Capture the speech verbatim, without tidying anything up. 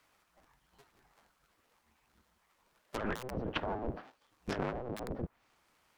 When I was a child, my mother wanted